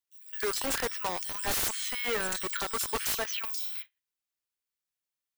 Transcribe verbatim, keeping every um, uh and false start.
Euh, concrètement, on a lancé euh, les travaux de reformation